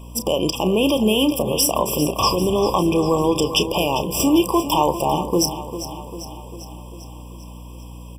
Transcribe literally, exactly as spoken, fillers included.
husband and made a name for herself in the criminal underworld of Japan. Sumiko Tauka was